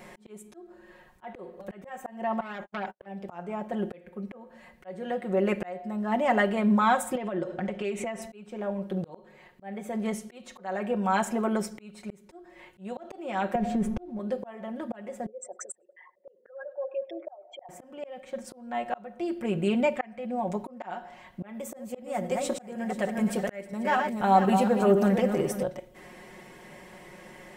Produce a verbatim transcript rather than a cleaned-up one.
చేస్తూ అటు ప్రజా సంగ్రామ యాత్ర లాంటి పాదయాత్రలు పెట్టుకుంటూ ప్రజల్లోకి వెళ్ళే ప్రయత్నం కానీ, అలాగే మాస్ లెవెల్లో అంటే కేసీఆర్ స్పీచ్ ఎలా ఉంటుందో బండి సంజయ్ స్పీచ్ కూడా అలాగే మాస్ లెవెల్లో స్పీచ్లు ఇస్తూ యువతని ఆకర్షిస్తూ ముందుకు వెళ్ళడంలో బండి సంజయ్ సక్సెస్ అయ్యారు. ఇప్పటి వరకు ఒకేతో అసెంబ్లీ ఎలక్షన్స్ ఉన్నాయి కాబట్టి ఇప్పుడు దీన్నే కంటిన్యూ అవ్వకుండా బండి సంజయ్ని అధ్యక్ష పదవి నుండి తప్పించే ప్రయత్నంగా బీజేపీ ప్రభుత్వం తెలుస్తుంది.